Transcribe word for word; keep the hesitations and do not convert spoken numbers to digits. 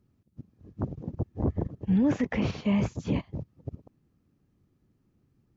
музыка счастья